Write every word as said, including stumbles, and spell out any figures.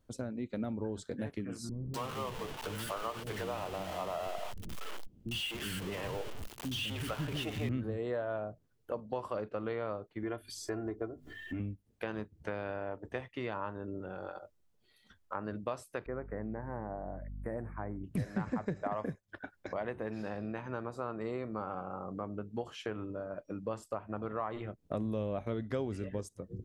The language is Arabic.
مثلا ايه كانها مروز كانها كنز. مرة كنت اتفرجت كده على على شيف يعني شيفة اللي هي طباخة إيطالية كبيرة في السن كده، مم. كانت آه، بتحكي عن ال عن الباستا كده كأنها كائن حي، كأنها حد تعرف. وقالت ان ان احنا مثلا ايه ما ما بنطبخش ال- الباستا، احنا بنراعيها. الله احنا بنتجوز الباستا.